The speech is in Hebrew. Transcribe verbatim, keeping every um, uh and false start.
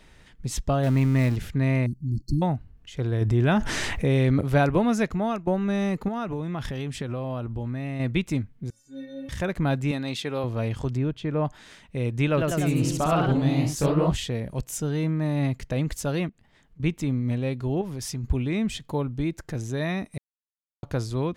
מספר ימים לפני מותו של דילה, והאלבום הזה, כמו אלבום, כמו האלבומים האחרים שלו, אלבומי ביטים, זה חלק מה-די אן איי שלו והייחודיות שלו. דילה הוציא מספר אלבומי סולו שעוצרים קטעים קצרים, ביטים מלא גרוב וסימפולים, שכל ביט כזה, כזאת,